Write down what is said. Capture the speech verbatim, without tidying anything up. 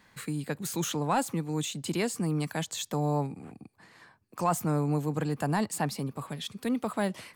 и как бы слушала вас, мне было очень интересно, и мне кажется, что классную мы выбрали тональность. Сам себя не похвалишь, никто не похвалит.